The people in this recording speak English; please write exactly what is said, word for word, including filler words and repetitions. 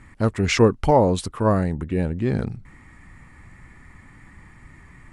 After a short pause, the crying began again.